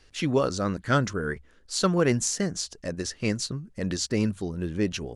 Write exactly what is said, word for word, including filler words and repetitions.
She was, on the contrary, somewhat incensed at this handsome and disdainful individual,